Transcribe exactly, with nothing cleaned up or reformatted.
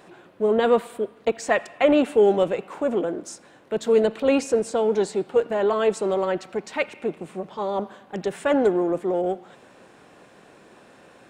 will never f accept any form of equivalence between the police and soldiers who put their lives on the line to protect people from harm and defend the rule of law,